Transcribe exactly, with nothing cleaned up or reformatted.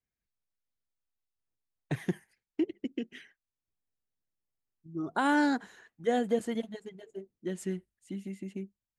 No. Ah, ya, ya sé, ya, ya sé, ya sé, ya sé. Sí, sí, sí, sí.